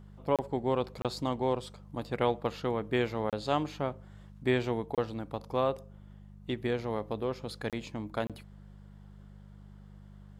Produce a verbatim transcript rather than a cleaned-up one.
Отправку город Красногорск. Материал пошива бежевая замша, бежевый кожаный подклад и бежевая подошва с коричневым кантиком.